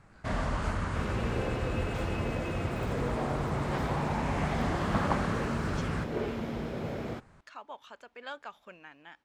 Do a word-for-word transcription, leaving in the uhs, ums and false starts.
เขาบอกเขาจะไปเลิกกับคนนั้นน่ะ